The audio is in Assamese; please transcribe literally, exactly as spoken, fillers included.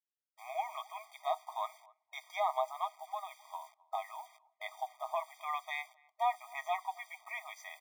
মোৰ নতুন কিতাপখন এতিয়া আমাজনত উপলব্ধ আৰু এসপ্তাহৰ ভিতৰতে তাৰ দুহেজাৰ কপি বিক্ৰী হৈছে।